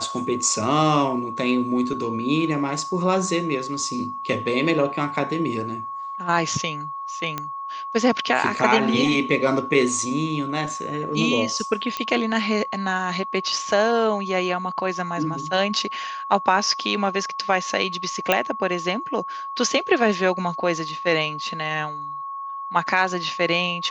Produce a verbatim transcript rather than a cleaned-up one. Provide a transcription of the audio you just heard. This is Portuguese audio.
competição, não tenho muito domínio, é mais por lazer mesmo, assim, que é bem melhor que uma academia, né? Ai, sim, sim. Pois é, porque a Ficar academia... ali pegando pezinho, né? Eu não Isso, gosto. porque fica ali na, re- na repetição e aí é uma coisa mais Uhum. maçante, ao passo que uma vez que tu vai sair de bicicleta, por exemplo, tu sempre vai ver alguma coisa diferente, né? Um- uma casa diferente,